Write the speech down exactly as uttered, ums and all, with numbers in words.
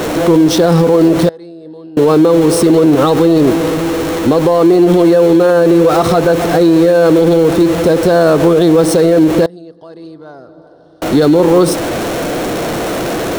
كم شهر كريم وموسم عظيم مضى منه يومان وأخذت أيامه في التتابع وسينتهي قريبا. يمر